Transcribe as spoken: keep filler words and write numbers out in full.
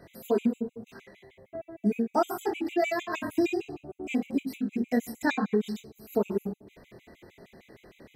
for you. We also declare our king to be established for you.